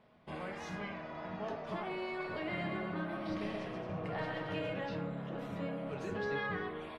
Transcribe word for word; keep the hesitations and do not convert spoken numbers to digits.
But it's interesting.